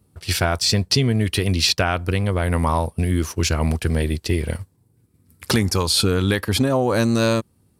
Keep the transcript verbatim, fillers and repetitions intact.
activaties in tien minuten in die staat brengen waar je normaal een uur voor zou moeten mediteren. Klinkt als uh, lekker snel en uh,